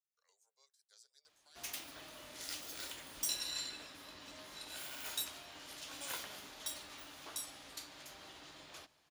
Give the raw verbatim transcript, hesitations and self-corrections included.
We're overbooked. It doesn't mean the price is